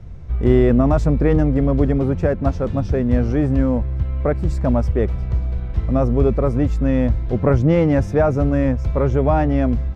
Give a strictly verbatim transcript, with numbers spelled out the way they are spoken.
И на нашем тренинге мы будем изучать наши отношения с жизнью в практическом аспекте. У нас будут различные упражнения, связанные с проживанием